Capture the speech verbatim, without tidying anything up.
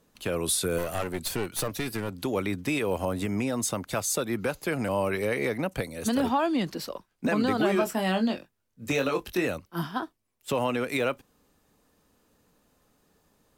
hos Arvids fru. Samtidigt är det en dålig idé att ha en gemensam kassa. Det är bättre om ni har era egna pengar istället. Men nu har de ju inte så. Nej, och nu undrar jag vad ska jag göra nu? Dela upp det igen. Aha. Så har ni era